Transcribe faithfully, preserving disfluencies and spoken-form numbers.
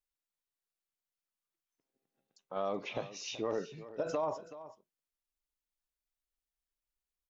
Okay, sure. That's awesome.